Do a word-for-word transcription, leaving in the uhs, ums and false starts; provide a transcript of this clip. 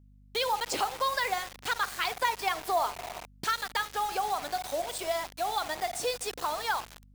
比我们成功的人，他们还在这样做。他们当中有我们的同学，有我们的亲戚朋友，